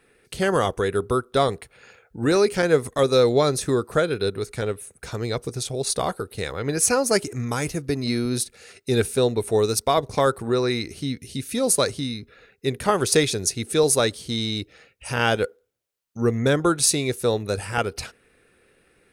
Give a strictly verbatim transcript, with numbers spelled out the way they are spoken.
camera operator, Burt Dunk, really kind of are the ones who are credited with kind of coming up with this whole stalker cam. I mean, it sounds like it might have been used in a film before this. Bob Clark really, he he feels like he, in conversations, he feels like he had remembered seeing a film that had a t-